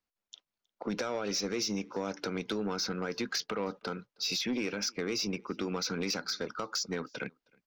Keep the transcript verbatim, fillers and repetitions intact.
Kui tavalise vesinikuaatomi tuumas on vaid üks prooton, siis üliraske vesiniku tuumas on lisaks veel kaks neutronit.